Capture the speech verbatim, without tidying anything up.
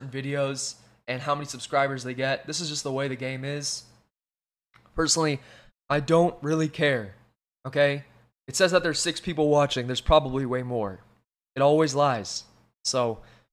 videos and how many subscribers they get. This is just the way the game is. Personally, I don't really care, okay? It says that there's six people watching. There's probably way more. It always lies. So,